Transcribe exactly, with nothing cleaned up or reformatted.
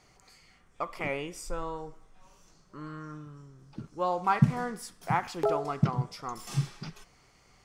Okay, so, um, well, my parents actually don't like Donald Trump.